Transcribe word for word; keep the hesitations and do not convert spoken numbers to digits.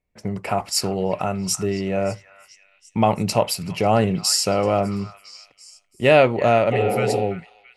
the capital and the uh, mountaintops of the giants. So um, yeah, uh, I mean, first of all.